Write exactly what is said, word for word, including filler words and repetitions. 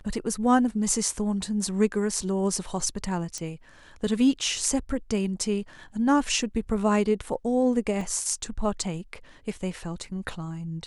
but it was one of Missus Thornton's rigorous laws of hospitality that of each separate dainty enough should be provided for all the guests to partake if they felt inclined.